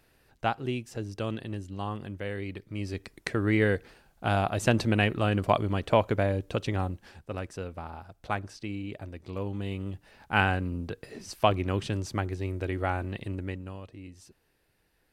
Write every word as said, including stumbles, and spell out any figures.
that Leagues has done in his long and varied music career. Uh, I sent him an outline of what we might talk about, touching on the likes of uh, Planxty and the Gloaming and his Foggy Notions magazine that he ran in the mid-noughties.